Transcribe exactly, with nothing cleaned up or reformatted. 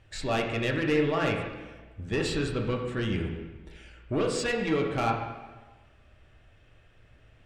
Looks like in everyday life, this is the book for you. We'll send you a copy.